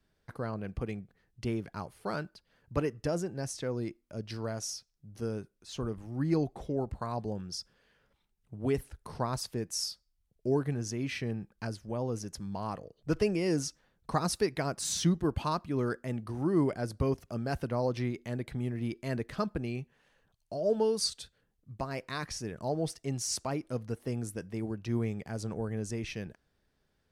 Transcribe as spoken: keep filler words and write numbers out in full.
background and putting Dave out front, but it doesn't necessarily address the sort of real core problems with CrossFit's organization as well as its model. The thing is, CrossFit got super popular and grew as both a methodology and a community and a company almost by accident, almost in spite of the things that they were doing as an organization.